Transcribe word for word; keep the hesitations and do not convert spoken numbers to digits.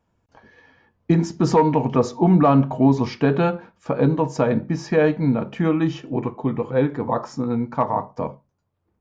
Insbesondere das Umland großer Städte verändert seinen bisherigen natürlich oder kulturell gewachsenen Charakter.